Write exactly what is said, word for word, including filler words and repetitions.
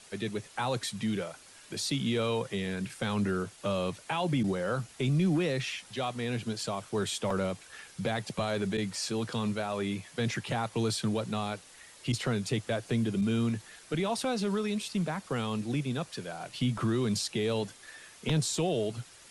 I did with Alex Duda, the C E O and founder of Albiware, a newish job management software startup backed by the big Silicon Valley venture capitalists and whatnot. He's trying to take that thing to the moon, but he also has a really interesting background leading up to that. He grew and scaled and sold